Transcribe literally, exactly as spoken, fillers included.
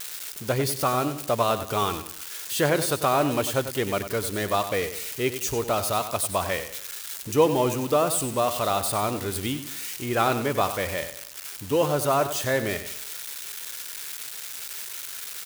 دہستان Tabadkan شہر ستان مشہد کے مرکز میں واقع ایک چھوٹا سا قصبہ ہے جو موجودہ صوبہ خراسان رضوی ایران میں واقع ہے۔ دو ہزار چھ میں